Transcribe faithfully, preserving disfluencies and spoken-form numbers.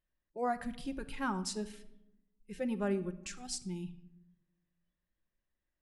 Or I could keep accounts if, if anybody would trust me.